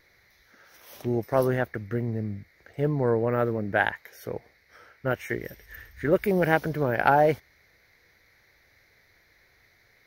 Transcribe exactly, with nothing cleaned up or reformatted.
we will probably have to bring them, him or one other one back. So, not sure yet. If you're looking what happened to my eye,